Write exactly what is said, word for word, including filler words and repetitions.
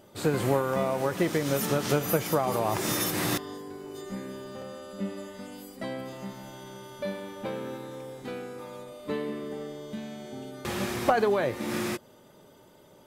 We're, uh, we're keeping the, the, the shroud off. By the way,